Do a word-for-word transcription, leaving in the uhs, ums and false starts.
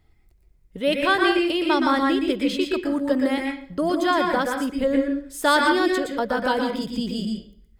रेखा ने हेमा मालिनी ते रिशी कपूर कन्नै दो ज्हार दस दी फिल्म सादियां च अदाकारी कीती ही।